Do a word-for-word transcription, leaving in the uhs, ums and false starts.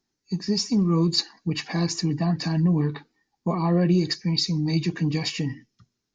Existing roads which pass through downtown Newark were already experiencing major congestion.